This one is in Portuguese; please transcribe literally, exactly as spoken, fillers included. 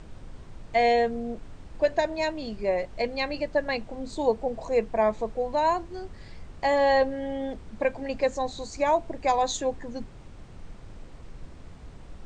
Um, quanto à minha amiga, a minha amiga também começou a concorrer para a faculdade, um, para comunicação social, porque ela achou que de